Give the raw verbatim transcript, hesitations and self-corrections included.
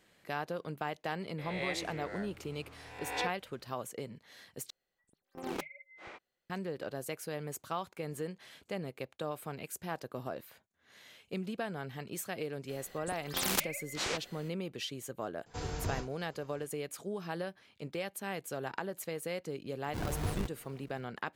Garte und weit dann in Homburg an der Uniklinik ist Childhood House in. Es handelt oder sexuell missbraucht gen Sinn, denn gibt da von Experte geholfen. Im Libanon haben Israel und die Hezbollah entschieden, dass sie sich erstmal nimmer beschießen wolle. Zwei Monate wolle sie jetzt Ruhe halle. In der Zeit solle alle zwei Seiten ihr Leid aus dem Süden vom Libanon ab